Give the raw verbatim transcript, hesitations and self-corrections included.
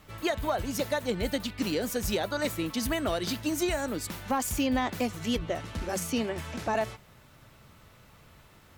E atualize a caderneta de crianças e adolescentes menores de quinze anos. Vacina é vida. Vacina é para